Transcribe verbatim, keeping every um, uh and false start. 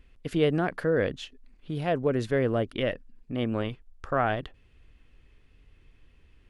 If he had not courage, he had what is very like it, namely, pride.